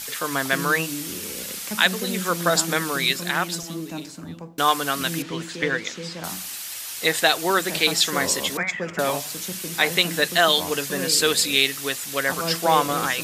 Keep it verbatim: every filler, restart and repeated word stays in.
from my memory. I believe repressed memory is absolutely a phenomenon that people experience. If that were the case for my situation, though, I think that L would have been associated with whatever trauma I